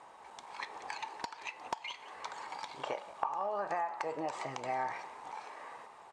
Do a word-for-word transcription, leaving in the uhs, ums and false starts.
Get all of that goodness in there.